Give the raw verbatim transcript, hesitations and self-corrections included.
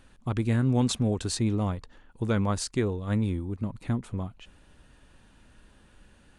I began once more to see light, although my skill, I knew, would not count for much.